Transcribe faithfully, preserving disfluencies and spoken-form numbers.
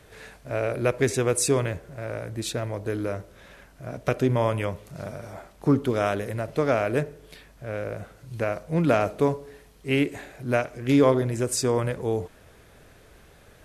eh, la preservazione eh, diciamo del eh, patrimonio eh, culturale e naturale eh, da un lato e la riorganizzazione o